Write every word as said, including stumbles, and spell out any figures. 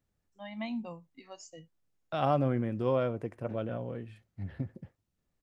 Não emendou. E você? Ah, não emendou? É, vou ter que trabalhar hoje.